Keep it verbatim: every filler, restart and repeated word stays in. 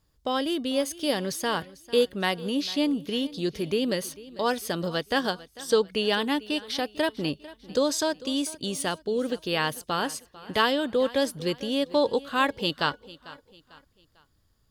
Polybius के अनुसार एक मैग्नेशियन ग्रीक यूथिडेमस और संभवतः सोग्डियाना के क्षत्रप ने दो सौ तीस ईसा पूर्व के आसपास डायोडोटस द्वितीय को उखाड़ फेंका।